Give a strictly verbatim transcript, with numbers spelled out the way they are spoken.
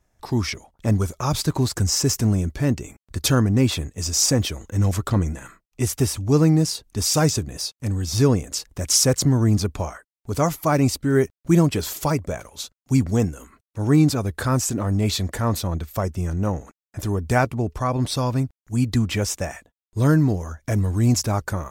crucial. And with obstacles consistently impending, determination is essential in overcoming them. It's this willingness, decisiveness, and resilience that sets Marines apart. With our fighting spirit, we don't just fight battles, we win them. Marines are the constant our nation counts on to fight the unknown. And through adaptable problem solving, we do just that. Learn more at marines dot com.